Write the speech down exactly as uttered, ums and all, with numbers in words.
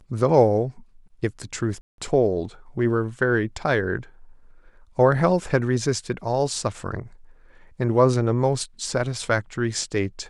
Though, if the truth be told, we were very tired. Our health had resisted all suffering, and was in a most satisfactory state.